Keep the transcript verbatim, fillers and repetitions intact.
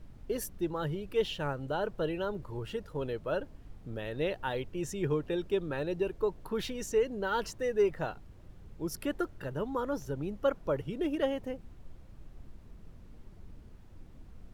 इस तिमाही के शानदार परिणाम घोषित होने पर मैंने आई टी सी होटल के मैनेजर को खुशी से नाचते देखा। उसके तो कदम मानो ज़मीन पर पड़ ही नहीं रहे थे।